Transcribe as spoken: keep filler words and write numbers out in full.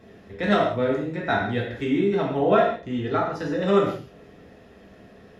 Kết hợp với những cái tản nhiệt khí hầm hố ấy thì lắp nó sẽ dễ hơn.